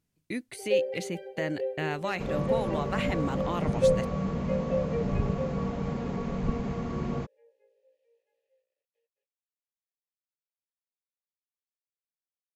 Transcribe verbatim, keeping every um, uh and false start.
Yksi sitten äh, vaihdoin koulua vähemmän arvostettu.